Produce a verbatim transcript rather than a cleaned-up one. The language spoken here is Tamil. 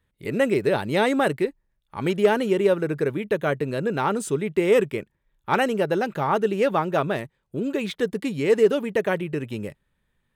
என்னங்க இது அநியாயமா இருக்கு! அமைதியான ஏரியாவுல இருக்குற வீட்ட காட்டுங்கன்னு நானும் சொல்லிட்டே இருக்கேன், ஆனா நீங்க அதெல்லாம் காதுலயே வாங்காம உங்க இஷ்டத்துக்கு ஏதேதோ வீட்ட காட்டிட்டு இருக்கீங்க.